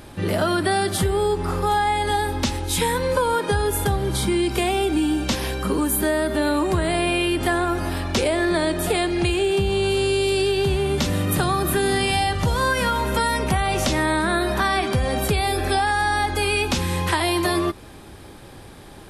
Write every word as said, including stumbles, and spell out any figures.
留得住快乐全部都送去给你，苦涩的味道变了甜蜜，从此也不用分开，相爱的天和地还能